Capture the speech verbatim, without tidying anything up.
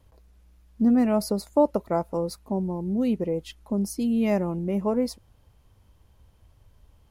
Numerosos fotógrafos como Muybridge consiguieron mejores